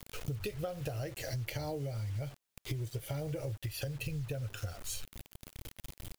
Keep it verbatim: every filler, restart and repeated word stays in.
With Dick Van Dyke and Carl Reiner, he was the founder of Dissenting Democrats.